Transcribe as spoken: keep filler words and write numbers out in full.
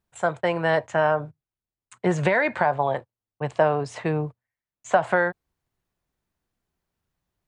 something that um, is very prevalent with those who suffer